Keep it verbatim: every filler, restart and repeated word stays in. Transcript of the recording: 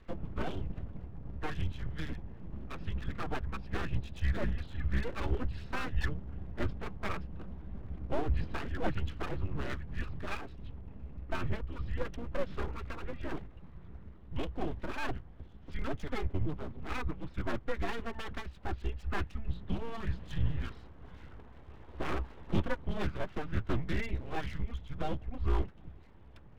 tão bom que a gente vê, assim que ele acabou de mastigar, a gente tira isso e vê aonde saiu esta pasta. Onde saiu, a gente faz um leve desgaste para reduzir a compressão naquela região. Do contrário, se não estiver incomodando nada, você vai pegar e vai marcar esses pacientes daqui uns dois dias. Tá? Outra coisa, vai fazer também o ajuste da oclusão.